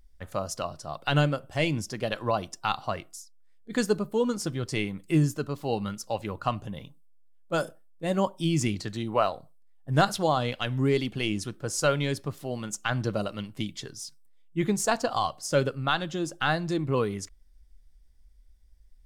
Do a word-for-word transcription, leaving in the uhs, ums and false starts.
my first startup, and I'm at pains to get it right at Heights, because the performance of your team is the performance of your company. But they're not easy to do well, and that's why I'm really pleased with Personio's performance and development features. You can set it up so that managers and employees